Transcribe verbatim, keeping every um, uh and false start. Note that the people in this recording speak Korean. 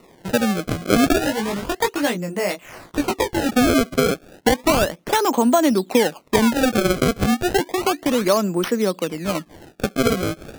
그런 거죠. 음악에 보면 세탁기가 있는데 그 세탁기를 돌려놓고 옆에 피아노 건반에 놓고 연주를 돌리고 눈빛을 콘서트를 연 모습이었거든요.